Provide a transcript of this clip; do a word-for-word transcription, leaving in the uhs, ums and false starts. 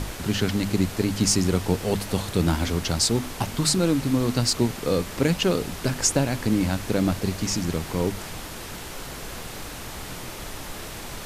prišlo už niekedy tritisíc rokov od tohto nášho času. A tu smerujem tú moju otázku, prečo tak stará kniha, ktorá má tritisíc rokov,